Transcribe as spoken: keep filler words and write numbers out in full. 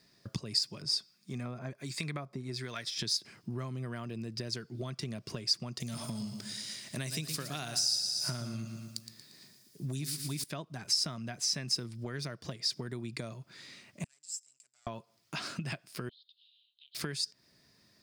place was. You know, I, I think about the Israelites just roaming around in the desert, wanting a place, wanting a home. And I think, I think for, for us, um, we've we've felt that some, that sense of where's our place? Where do we go? And I just think about that first, first